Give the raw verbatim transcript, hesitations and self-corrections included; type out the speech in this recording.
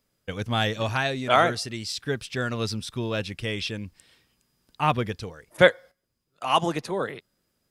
With my Ohio University right. Scripps Journalism School education, obligatory. Fair. Obligatory.